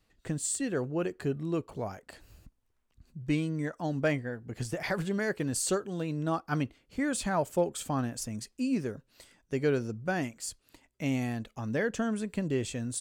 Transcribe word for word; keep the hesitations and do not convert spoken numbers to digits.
consider what it could look like being your own banker, because the average American is certainly not. I mean, here's how folks finance things. Either they go to the banks and on their terms and conditions,